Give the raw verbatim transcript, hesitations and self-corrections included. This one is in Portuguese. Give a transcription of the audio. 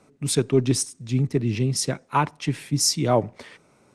do setor de, de inteligência artificial.